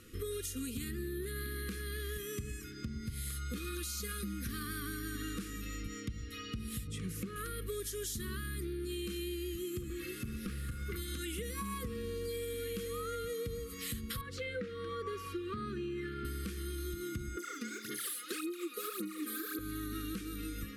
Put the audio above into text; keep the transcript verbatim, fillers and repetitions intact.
不出眼泪，我想喊，却发不出声音。我愿意抛弃我的所有。如果能